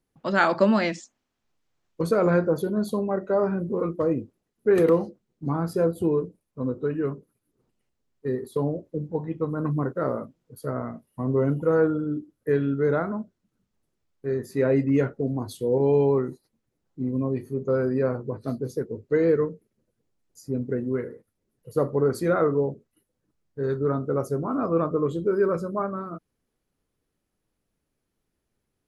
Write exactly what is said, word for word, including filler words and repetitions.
O sea, ¿o cómo es? O sea, las estaciones son marcadas en todo el país, pero más hacia el sur, donde estoy yo, eh, son un poquito menos marcadas. O sea, cuando entra el, el verano, eh, sí hay días con más sol y uno disfruta de días bastante secos, pero siempre llueve. O sea, por decir algo, eh, durante la semana, durante los siete días de la semana,